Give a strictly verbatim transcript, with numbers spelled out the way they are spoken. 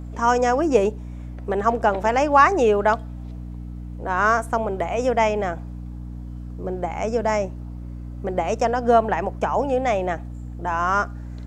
thôi nha quý vị. Mình không cần phải lấy quá nhiều đâu. Đó, xong mình để vô đây nè. Mình để vô đây. Mình để cho nó gom lại một chỗ như thế này nè. Đó.